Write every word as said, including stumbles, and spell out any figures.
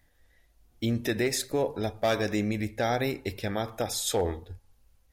In tedesco la paga dei militari è chiamata "Sold".